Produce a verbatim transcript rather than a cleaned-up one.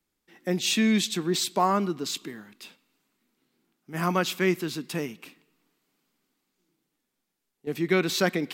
and choose to respond to the Spirit. I mean, how much faith does it take? If you go to Second